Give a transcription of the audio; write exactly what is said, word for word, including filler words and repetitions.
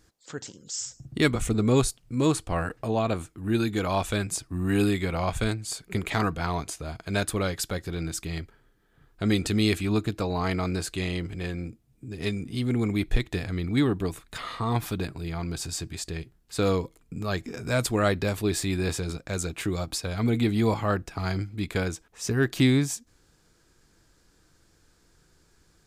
for teams. Yeah, but for the most most part, a lot of really good offense, really good offense can counterbalance that, and that's what I expected in this game. I mean, to me, if you look at the line on this game, and in, and even when we picked it, I mean, we were both confidently on Mississippi State. So, like, that's where I definitely see this as as a true upset. I'm going to give you a hard time because Syracuse,